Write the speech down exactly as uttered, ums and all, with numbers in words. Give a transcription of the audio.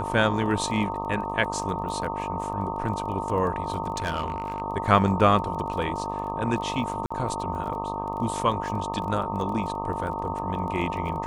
The family received an excellent reception from the principal authorities of the town, the commandant of the place, and the chief of the custom house, whose functions did not in the least prevent them from engaging in